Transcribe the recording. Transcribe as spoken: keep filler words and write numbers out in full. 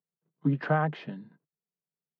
retraction,